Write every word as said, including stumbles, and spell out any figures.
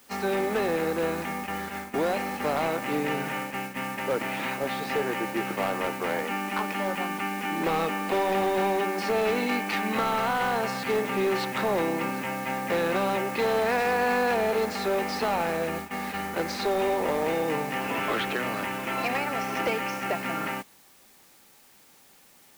Just a minute without you. Look, let's just say that they do fry my brain. I'll kill them. My bones ache, my skin feels cold, and I'm getting so tired and so old. Where's Caroline? You made a mistake, Stefan.